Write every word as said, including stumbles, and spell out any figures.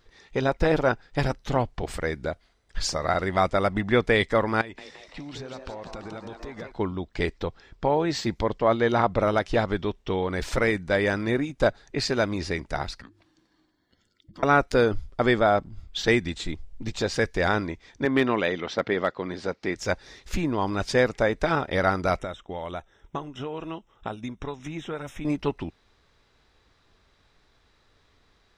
e la terra era troppo fredda. Sarà arrivata alla biblioteca ormai. Chiuse la porta della bottega col lucchetto, poi si portò alle labbra la chiave d'ottone, fredda e annerita, e se la mise in tasca. Talat aveva sedici, diciassette anni, nemmeno lei lo sapeva con esattezza. Fino a una certa età era andata a scuola, ma un giorno all'improvviso era finito tutto.